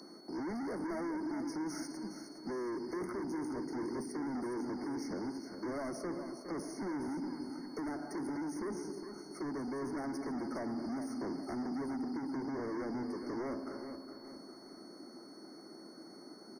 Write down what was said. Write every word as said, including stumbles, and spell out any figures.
We have now reduced the acreages that we assume in those locations. We also pursue inactive leases so that those lands can become useful and be given to people who are ready to work.